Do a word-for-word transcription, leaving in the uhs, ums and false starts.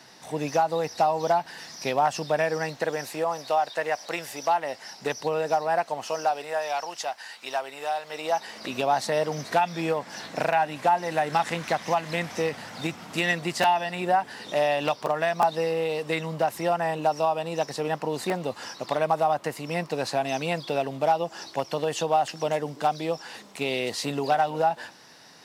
Adjudicado esta obra que va a suponer una intervención en todas las arterias principales del pueblo de Carboneras, como son la avenida de Garrucha y la avenida de Almería, y que va a ser un cambio radical en la imagen que actualmente tienen dichas avenidas, eh, los problemas de, de inundaciones en las dos avenidas que se vienen produciendo, los problemas de abastecimiento, de saneamiento, de alumbrado, pues todo eso va a suponer un cambio que sin lugar a dudas